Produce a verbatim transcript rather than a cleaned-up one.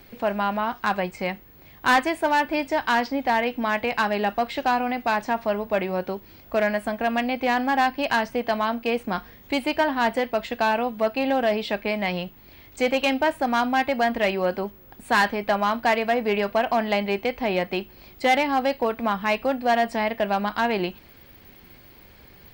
ફરવામાં આવે છે। આજે સવારથી જ આજની તારીખ માટે આવેલા પક્ષકારોને પાછા ફરવું પડ્યું હતું। કોરોના સંક્રમણને ધ્યાનમાં રાખી આજથી તમામ કેસમાં ફિઝિકલ હાજર પક્ષકારો વકીલો રહી શકે નહીં, જેથી કેમ્પસ તમામ માટે બંધ રહ્યું હતું। સાથે તમામ કાર્યવાહી વિડીયો પર ઓનલાઈન રીતે થઈ હતી, જ્યારે હવે કોર્ટમાં હાઈકોર્ટ દ્વારા જાહેર કરવામાં આવેલી